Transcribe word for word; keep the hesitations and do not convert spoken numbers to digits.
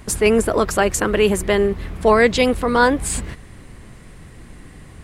Things that looks like somebody has been foraging for months.